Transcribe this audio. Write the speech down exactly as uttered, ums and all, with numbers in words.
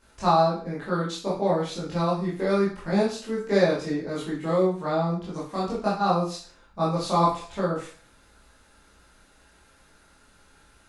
Todd encouraged the horse until he fairly pranced with gaiety as we drove round to the front of the house on the soft turf.